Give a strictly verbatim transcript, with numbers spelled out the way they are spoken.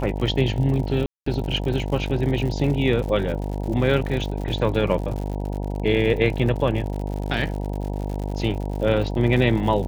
Pá, e depois tens muitas outras coisas que podes fazer mesmo sem guia. Olha, o maior cas- castelo da Europa é, é aqui na Polónia. Ah, é? Sim, ah, se não me engano é Malbo.